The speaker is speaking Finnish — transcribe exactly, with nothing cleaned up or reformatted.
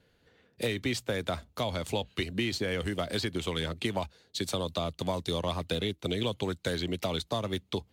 Ei pisteitä, kauhean floppi, biisi ei ole hyvä, esitys oli ihan kiva. Sitten sanotaan, että valtion rahat ei riittänyt ilotulitteisiin, mitä olisi tarvittu.